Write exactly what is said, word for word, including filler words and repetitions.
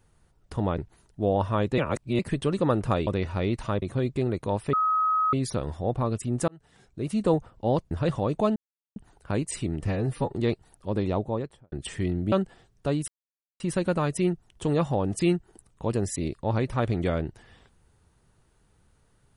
同埋和諧地解決咗呢個問題。我哋喺太平區經歷過非非常可怕嘅戰爭。你知道我喺海軍喺潛艇服役，我哋有過一場全面第二次世界大戰，仲有韓戰嗰陣時，我喺太平洋。